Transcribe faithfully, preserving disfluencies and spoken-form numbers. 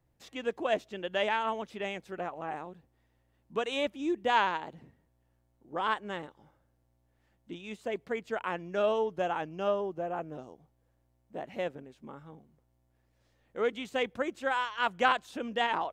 ask you the question today. I don't want you to answer it out loud. But if you died right now, do you say, preacher, I know that I know that I know that heaven is my home? Or would you say, preacher, I, I've got some doubt.